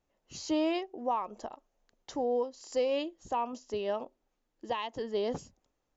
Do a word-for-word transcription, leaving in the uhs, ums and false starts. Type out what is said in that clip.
She wanted to say something that this